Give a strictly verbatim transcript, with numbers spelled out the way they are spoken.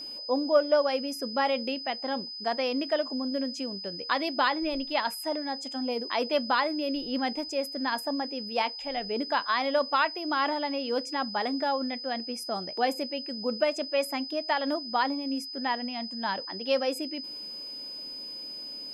ఒంగోలులో వైవి సుబ్బారెడ్డి పెత్తనం గత ఎన్నికలకు ముందు నుంచి ఉంటుంది. అది బాలినేనికి అస్సలు నచ్చటం లేదు. అయితే బాలినేని ఈ మధ్య చేస్తున్న అసమ్మతి వ్యాఖ్యల వెనుక ఆయనలో పార్టీ మారాలనే యోచన బలంగా ఉన్నట్టు అనిపిస్తోంది. వైసీపీకి గుడ్ బై చెప్పే సంకేతాలను బాలినేని ఇస్తున్నారని అంటున్నారు. అందుకే వైసీపీ